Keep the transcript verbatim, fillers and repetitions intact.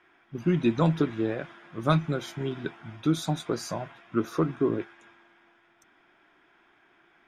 Rue des Dentellières, vingt-neuf mille deux cent soixante Le Folgoret